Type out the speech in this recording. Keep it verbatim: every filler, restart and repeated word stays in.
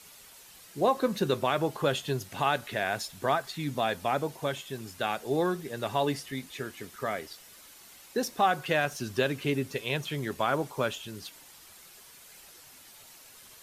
Welcome to the Bible Questions podcast, brought to you by Bible Questions dot org and the Holly Street Church of Christ. This podcast is dedicated to answering your Bible questions.